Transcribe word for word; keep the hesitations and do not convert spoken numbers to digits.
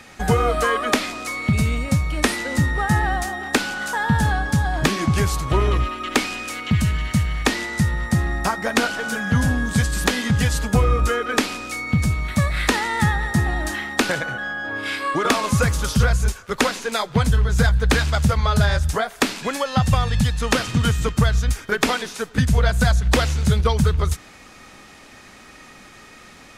World, baby. Me against the world. Oh. Me against the world. I got nothing to lose. It's just me against the world, baby. With all the sex and stressing, the question I wonder is after death, after my last breath, when will I finally get to rest through this suppression? They punish the people that's asking questions and those that possess.